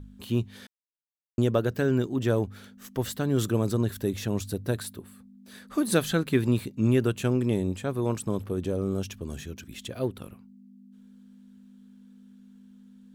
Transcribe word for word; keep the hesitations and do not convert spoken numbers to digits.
niebagatelny udział w powstaniu zgromadzonych w tej książce tekstów. Choć za wszelkie w nich niedociągnięcia wyłączną odpowiedzialność ponosi oczywiście autor.